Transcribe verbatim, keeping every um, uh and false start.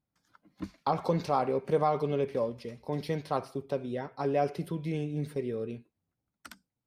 Al contrario prevalgono le piogge, concentrate tuttavia alle altitudini inferiori.